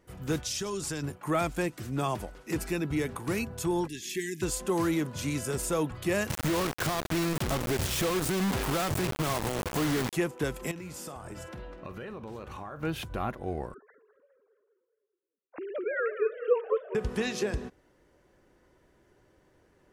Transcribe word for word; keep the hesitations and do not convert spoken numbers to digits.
The Chosen graphic novel. It's going to be a great tool to share the story of Jesus. So get your copy of The Chosen graphic novel for your gift of any size. Available at harvest dot org. Division.